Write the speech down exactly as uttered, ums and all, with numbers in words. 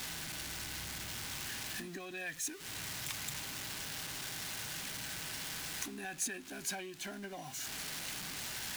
and go to exit. And that's it. That's how you turn it off.